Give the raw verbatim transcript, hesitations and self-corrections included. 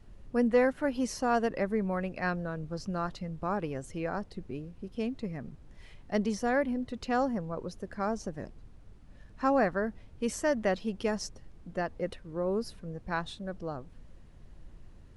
When therefore he saw that every morning Amnon was not in body as he ought to be, he came to him, and desired him to tell him what was the cause of it. However, he said that he guessed that it arose from the passion of love.